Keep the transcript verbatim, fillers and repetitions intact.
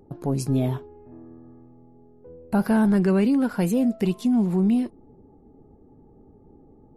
поздняя». Пока она говорила, хозяин прикинул в уме,